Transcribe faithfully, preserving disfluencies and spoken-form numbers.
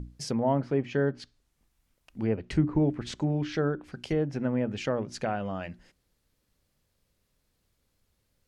some long sleeve shirts. We have a Too Cool for School shirt for kids, and then we have the Charlotte Skyline.